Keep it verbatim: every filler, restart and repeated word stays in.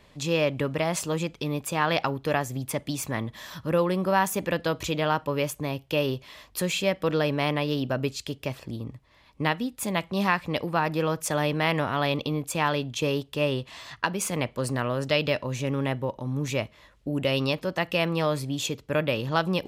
že je dobré složit iniciály autora z více písmen. Rowlingová si proto přidala pověstné Kay, což je podle jména její babičky Kathleen. Navíc se na knihách neuvádělo celé jméno, ale jen iniciály J K, aby se nepoznalo, zda jde o ženu nebo o muže. Údajně to také mělo zvýšit prodej, hlavně